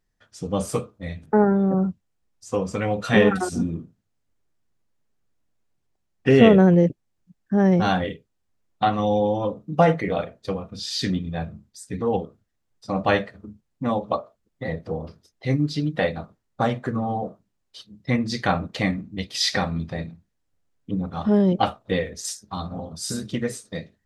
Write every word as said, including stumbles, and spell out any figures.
そう、まあ、そうね。ああ、そう、それも変えまあ、ず、で、そうなんです。はい。はい。あのーバイクが一応私趣味になるんですけど、そのバイクの、ばえっと、展示みたいな、バイクの展示館兼歴史館みたいなのがはい。あって、すあの、鈴木ですね。